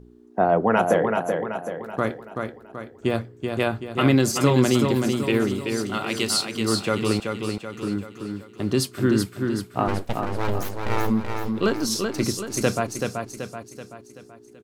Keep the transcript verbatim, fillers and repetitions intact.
Uh, we're not there. We're not there. We're not there. Right, right, right. Yeah, yeah, yeah. yeah. I mean, there's still I mean, there's many different theories. Uh, I guess, I guess you're juggling, juggling, juggling, and disprove. Uh, uh, um, let's take a step back, step back, step back, step back, step back, step back.